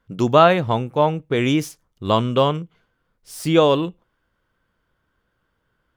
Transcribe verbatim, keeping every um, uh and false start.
Dubai, Hong Kong, Paris, London, চিঅল,